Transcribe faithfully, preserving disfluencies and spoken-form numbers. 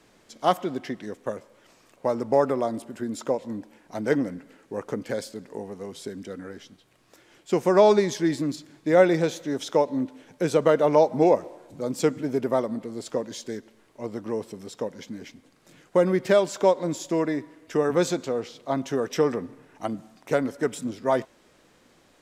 after the Treaty of Perth, while the borderlands between Scotland and England were contested over those same generations. So for all these reasons, the early history of Scotland is about a lot more than simply the development of the Scottish state or the growth of the Scottish nation. When we tell Scotland's story to our visitors and to our children, and Kenneth Gibson's right,